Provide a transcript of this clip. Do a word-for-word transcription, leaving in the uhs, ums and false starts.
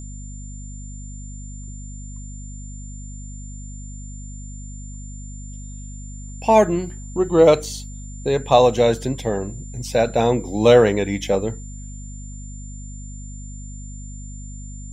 Pardon, regrets. They apologized in turn and sat down glaring at each other.